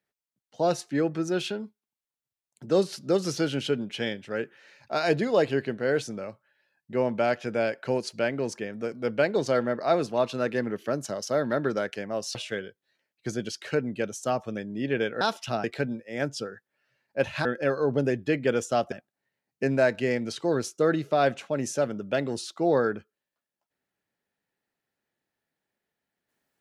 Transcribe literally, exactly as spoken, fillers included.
plus field position, those those decisions shouldn't change, right? I, I do like your comparison though. Going back to that Colts Bengals game, the the Bengals. I remember I was watching that game at a friend's house. I remember that game. I was frustrated because they just couldn't get a stop when they needed it. Or halftime, they couldn't answer at half, or when they did get a stop in that game. The score was thirty-five twenty-seven. The Bengals scored